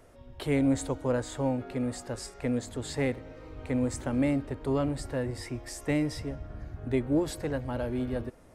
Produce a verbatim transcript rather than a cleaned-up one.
Que nuestro corazón, que, nuestras, que nuestro ser, que nuestra mente, toda nuestra existencia deguste las maravillas de